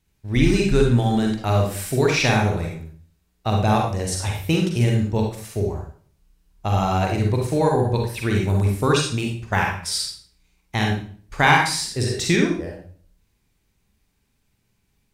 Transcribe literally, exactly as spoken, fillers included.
really good moment of foreshadowing about this, I think in book four. Uh, either book four or book three, when we first meet Prax. And Prax, is it two? Yeah.